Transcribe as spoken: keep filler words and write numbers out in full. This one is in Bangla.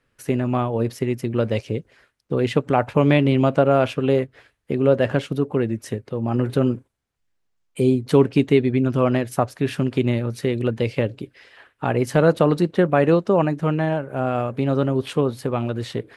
সিনেমা, ওয়েব সিরিজ এগুলো দেখে। তো এইসব প্ল্যাটফর্মের নির্মাতারা আসলে এগুলো দেখার সুযোগ করে দিচ্ছে, তো মানুষজন এই চরকিতে বিভিন্ন ধরনের সাবস্ক্রিপশন কিনে হচ্ছে এগুলো দেখে আর কি। আর এছাড়া চলচ্চিত্রের বাইরেও তো অনেক ধরনের আহ বিনোদনের উৎস হচ্ছে বাংলাদেশে।